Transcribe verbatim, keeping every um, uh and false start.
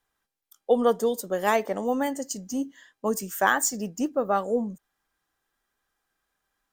om dat doel te bereiken. En op het moment dat je die motivatie, die diepe waarom